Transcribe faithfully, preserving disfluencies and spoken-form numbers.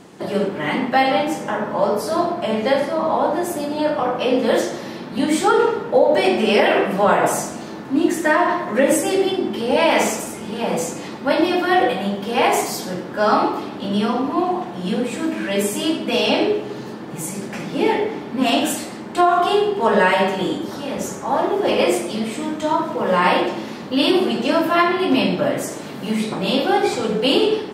your grandparents are also elders, or all the senior or elders, you should obey their words. Next, the receiving guests. Yes, whenever any guests will come in your home, you should receive them. Is it clear? Next, talking politely. Yes, always you should talk politely with your family members. You should never should be